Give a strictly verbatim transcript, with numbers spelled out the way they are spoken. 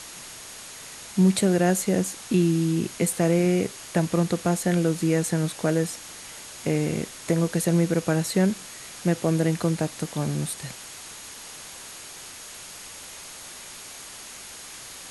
Muchas gracias y estaré tan pronto pasen los días en los cuales eh, tengo que hacer mi preparación, me pondré en contacto con usted.